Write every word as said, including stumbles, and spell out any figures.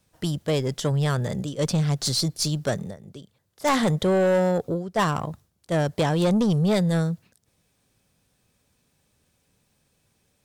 必备的重要能力，而且还只是基本能力。在很多舞蹈的表演里面呢，